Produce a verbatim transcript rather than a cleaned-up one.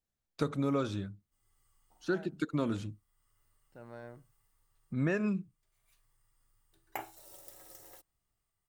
تكنولوجيا. شركة حلو. تكنولوجي. تمام. من